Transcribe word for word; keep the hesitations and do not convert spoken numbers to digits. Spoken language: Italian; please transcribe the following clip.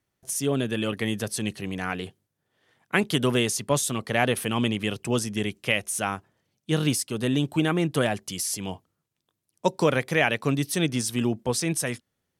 l'azione delle organizzazioni criminali. Anche dove si possono creare fenomeni virtuosi di ricchezza, il rischio dell'inquinamento è altissimo. Occorre creare condizioni di sviluppo senza il